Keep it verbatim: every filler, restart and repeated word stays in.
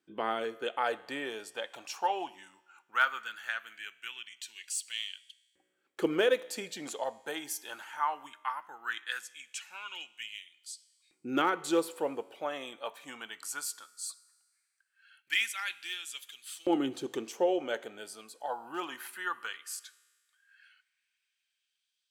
by the ideas that control you rather than having the ability to expand. Kemetic teachings are based in how we operate as eternal beings, not just from the plane of human existence. These ideas of conforming to control mechanisms are really fear-based.